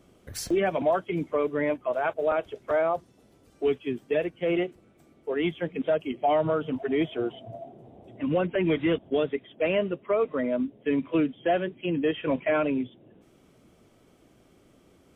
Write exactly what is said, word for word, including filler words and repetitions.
We have a marketing program called Appalachia Proud, which is dedicated for Eastern Kentucky farmers and producers. And one thing we did was expand the program to include seventeen additional counties